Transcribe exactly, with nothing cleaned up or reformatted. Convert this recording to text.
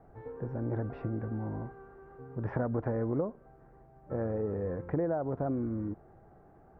ለዛ የሚረብሽኝ ደግሞ ወደ ስራ ቦታዬ ብሎ ከሌላ ቦታም